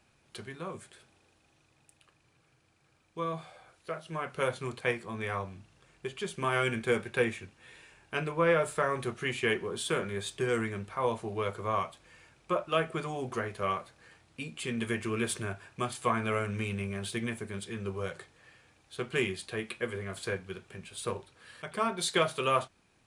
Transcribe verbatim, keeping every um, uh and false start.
to be loved. Well, that's my personal take on the album. It's just my own interpretation, and the way I've found to appreciate what is certainly a stirring and powerful work of art. But like with all great art, each individual listener must find their own meaning and significance in the work. So please take everything I've said with a pinch of salt. I can't discuss the last